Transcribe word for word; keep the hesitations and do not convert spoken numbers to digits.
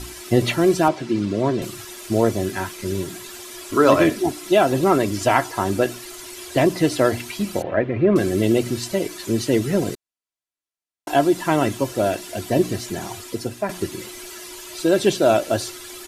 And it turns out to be morning more than afternoon. Really? Like, yeah, there's not an exact time, but dentists are people, right? They're human, and they make mistakes. And you say, really? Every time I book a, a dentist now, it's affected me. So that's just a, a